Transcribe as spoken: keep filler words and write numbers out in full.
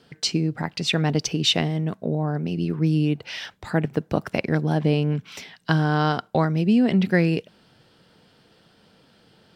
to practice your meditation, or maybe read part of the book that you're loving, uh, or maybe you integrate